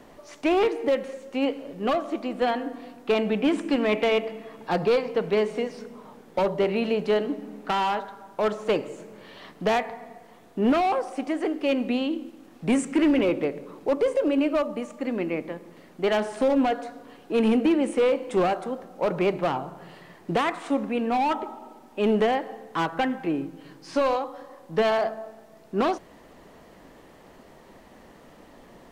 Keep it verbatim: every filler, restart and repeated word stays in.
states that no citizen can be discriminated against the basis of the religion, caste or sex. That no citizen can be discriminated. What is the meaning of discriminator? There are so much. In Hindi we say chuachut or bhedbhav. That should be not in the uh, country. So the no